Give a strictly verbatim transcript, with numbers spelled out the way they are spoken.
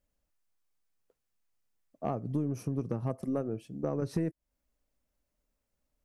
Abi duymuşumdur da hatırlamıyorum şimdi ama şey